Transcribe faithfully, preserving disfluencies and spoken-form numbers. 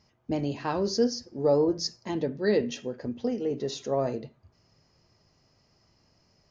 Many houses, roads, and a bridge were completely destroyed.